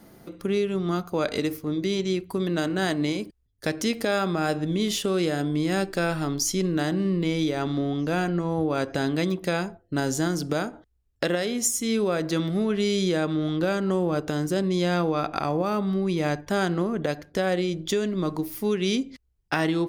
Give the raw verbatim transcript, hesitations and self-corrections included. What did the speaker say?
Aprili mwaka wa elfu mbili kumi na nane katika maadhimisho ya miaka hamsini na nne ya muungano wa Tanganyika na Zanzibar, Rais wa Jamhuri ya Muungano wa Tanzania wa awamu ya tano Daktari John Magufuli alio